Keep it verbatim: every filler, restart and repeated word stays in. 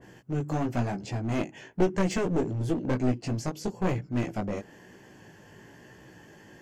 Người con và làm cha mẹ được tài trợ bởi ứng dụng đặt lịch chăm sóc sức khỏe mẹ và bé.